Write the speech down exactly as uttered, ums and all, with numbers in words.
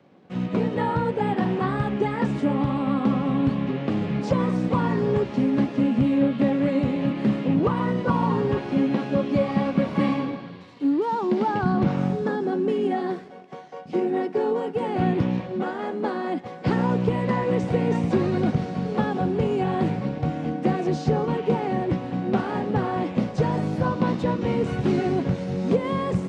You know that I'm not that strong. Just one look and I can hear the ring. One more look and I forget everything. Whoa, whoa, Mamma Mia, here I go again. My mind, how can I resist you? Mamma Mia, does it show again? My mind, just so much I missed you. Yes,